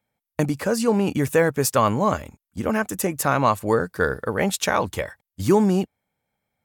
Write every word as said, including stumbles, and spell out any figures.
And because you'll meet your therapist online, you don't have to take time off work or arrange childcare. You'll meet